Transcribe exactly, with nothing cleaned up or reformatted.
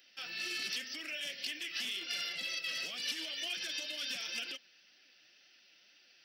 Kithure Kindiki wakiwa moja kwa moja na